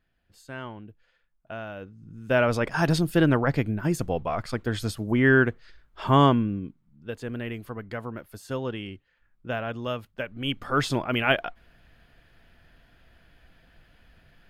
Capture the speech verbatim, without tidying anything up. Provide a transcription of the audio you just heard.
sound uh, that I was like, ah, it doesn't fit in the recognizable box. Like there's this weird hum that's emanating from a government facility that I'd love, that me personally, I mean, I,